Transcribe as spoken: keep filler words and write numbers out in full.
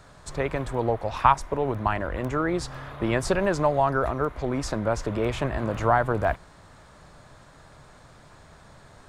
Taken to a local hospital with minor injuries. The incident is no longer under police investigation, and the driver that